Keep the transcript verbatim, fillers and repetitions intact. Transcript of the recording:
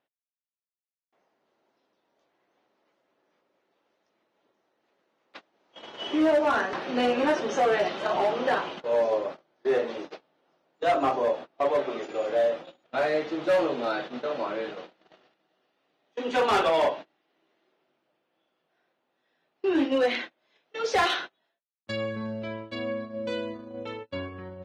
你好啊，你那宿舍嘞，是红的。哦，对呢。这嘛不，爸爸不知道嘞。哎，就走路嘛，就走马路了。就走马路。嗯，对，留下。